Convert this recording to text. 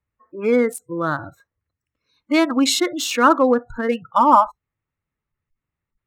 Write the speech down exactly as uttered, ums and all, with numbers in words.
is love, then we shouldn't struggle with putting off